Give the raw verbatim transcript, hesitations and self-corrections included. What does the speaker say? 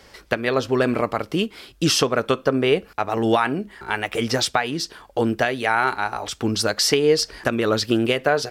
també les volem repartir i sobretot també avaluant en aquells espais on hi ha els punts d'accés, també les guinguetes.